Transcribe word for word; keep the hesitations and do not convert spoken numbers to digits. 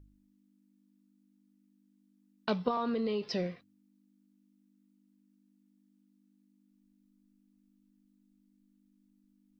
Abominator.